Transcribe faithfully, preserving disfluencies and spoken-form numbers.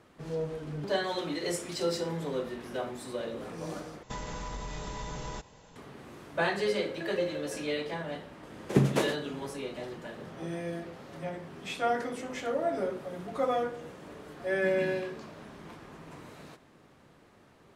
Bir tane olabilir, eski bir çalışanımız olabilir bizden mutsuz ayrılan falan. Bence şey, dikkat edilmesi gereken ve üzerine durulması gereken detaylar. Ee, yani işle alakalı çok şey var da hani bu kadar ee,